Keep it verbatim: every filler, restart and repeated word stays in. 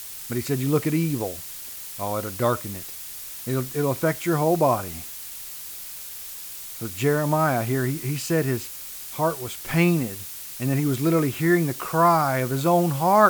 But he said, you look at evil. Oh, it'll darken it. It'll, it'll affect your whole body. So Jeremiah here, he, he said his heart was pained, and that he was literally hearing the cry of his own heart.